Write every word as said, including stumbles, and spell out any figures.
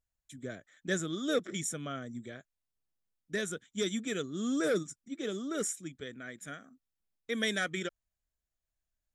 you got. There's a little peace of mind you got. There's a, yeah, you get a little, you get a little sleep at nighttime. It may not be the